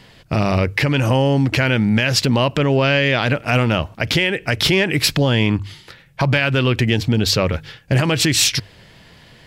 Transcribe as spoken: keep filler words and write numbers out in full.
uh, coming home kind of messed him up in a way. I don't, I don't know. I can't, I can't explain how bad they looked against Minnesota and how much they. Str-